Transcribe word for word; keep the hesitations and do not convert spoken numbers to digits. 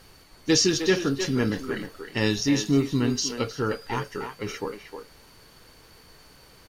This is different to mimicry, as these movements occur after a short.